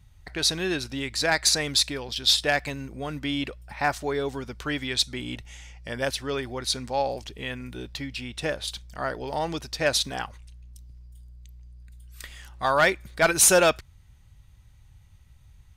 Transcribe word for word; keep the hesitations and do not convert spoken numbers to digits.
And it is the exact same skills, just stacking one bead halfway over the previous bead, and that's really what's involved in the two G test. Alright, well, on with the test now. Alright, got it set up.